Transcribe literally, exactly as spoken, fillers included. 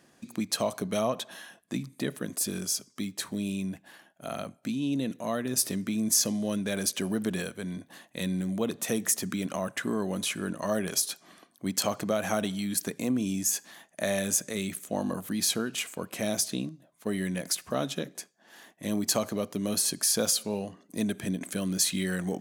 We talk about the differences between uh, being an artist and being someone that is derivative, and, and what it takes to be an auteur once you're an artist. We talk about how to use the Emmys as a form of research for casting for your next project. And we talk about the most successful independent film this year and what